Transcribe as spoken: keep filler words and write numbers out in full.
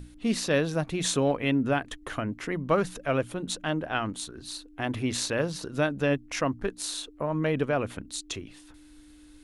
He says that he saw in that country both elephants and ounces, and he says that their trumpets are made of elephants' teeth.